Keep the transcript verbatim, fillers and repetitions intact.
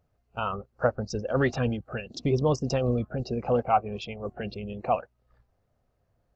um, preferences every time you print, because most of the time when we print to the color copy machine, we're printing in color.